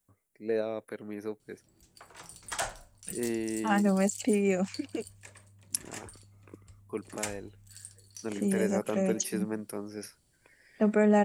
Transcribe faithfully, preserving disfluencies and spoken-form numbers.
le daba permiso, pues. Ah, no me escribió. Ah, culpa de él. No le sí, interesa tanto el chisme, entonces. No, pero la